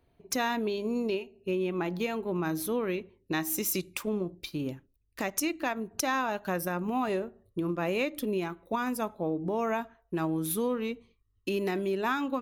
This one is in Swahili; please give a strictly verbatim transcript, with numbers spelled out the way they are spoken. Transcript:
Mitaa minne yenye majengo mazuri na sisi tumo pia. Katika mtaa wa Kazamoyo, nyumba yetu ni ya kwanza kwa ubora na uzuri, ina milango